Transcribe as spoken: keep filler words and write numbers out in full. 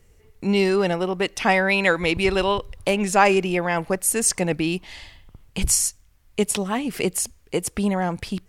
new and a little bit tiring, or maybe a little anxiety around what's this going to be. It's it's life. It's it's being around people.